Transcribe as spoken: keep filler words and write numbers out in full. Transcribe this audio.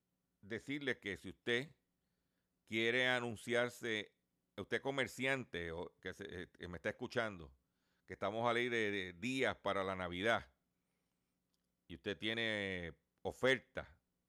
decirle que si usted quiere anunciarse, usted comerciante o que, se, que me está escuchando, que estamos a ley de, de días para la Navidad y usted tiene ofertas